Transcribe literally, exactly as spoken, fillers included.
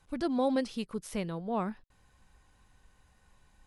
For the moment he could say no more.